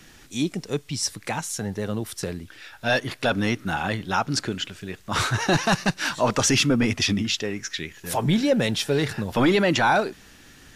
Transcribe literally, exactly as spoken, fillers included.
irgendetwas vergessen in dieser Aufzählung? Äh, ich glaube nicht, nein. Lebenskünstler vielleicht noch. Aber das ist mir mehr, das ist eine Einstellungsgeschichte. Ja. Familienmensch vielleicht noch? Familienmensch auch.